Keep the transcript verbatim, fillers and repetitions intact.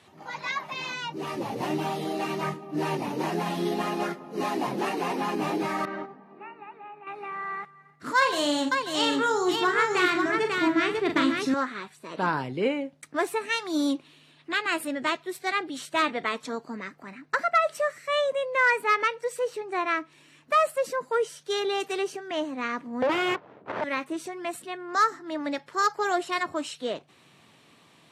خاله امروز با هم در مورد کمک به بچه ها حرف زدیم. بله واسه همین من از این به بعد دوست دارم بیشتر به بچه ها کمک کنم. آخه بچه ها خیلی نازن، من دوستشون دارم، دستشون خوشگله، دلشون مهربونه، صورتشون مثل ماه میمونه، پاک و روشن و خوشگل.